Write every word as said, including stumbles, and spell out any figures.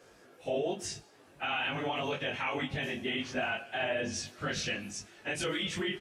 holds, uh, and we want to look at how we can engage that as Christians. And so each week,